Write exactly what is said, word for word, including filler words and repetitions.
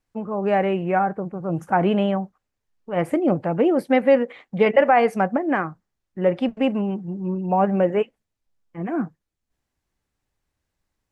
तुम कहोगे अरे यार तुम तो संस्कारी नहीं हो, तो ऐसे नहीं होता भाई, उसमें फिर जेंडर बायस मत बनना। लड़की भी म- म- मौज मजे, है ना।